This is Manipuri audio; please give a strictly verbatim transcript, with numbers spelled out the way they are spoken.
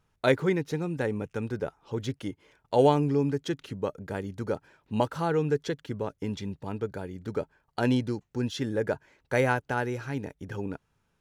ꯑꯩꯈꯣꯏꯅ ꯆꯪꯉꯝꯗꯥꯏ ꯃꯇꯝꯗꯨꯗ ꯍꯧꯖꯤꯛꯀꯤ ꯑꯋꯥꯡꯂꯣꯝꯗ ꯆꯠꯈꯤꯕ ꯒꯥꯔꯤꯗꯨꯒ ꯃꯈꯥꯔꯣꯝꯗ ꯆꯠꯈꯤꯕ ꯏꯟꯖꯤꯟ ꯄꯥꯟꯕ ꯒꯥꯔꯤꯗꯨꯒ ꯑꯅꯤꯗꯨ ꯄꯨꯟꯁꯤꯜꯂꯒ ꯀꯌꯥ ꯇꯥꯔꯦ ꯍꯥꯏꯅ ꯏꯙꯧꯅ